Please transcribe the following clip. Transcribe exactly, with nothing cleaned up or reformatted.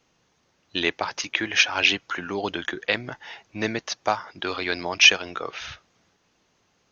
Les particules chargées plus lourdes que m n'émettent pas de rayonnement Tcherenkov.